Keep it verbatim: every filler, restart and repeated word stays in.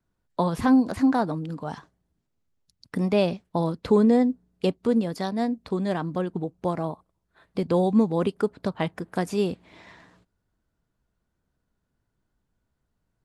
어, 상, 상관없는 거야. 근데, 어, 돈은, 예쁜 여자는 돈을 안 벌고 못 벌어. 근데 너무 머리끝부터 발끝까지,